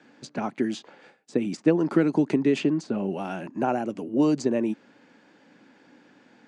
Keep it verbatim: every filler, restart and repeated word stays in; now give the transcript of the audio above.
Doctors say he's still in critical condition, so uh, not out of the woods in any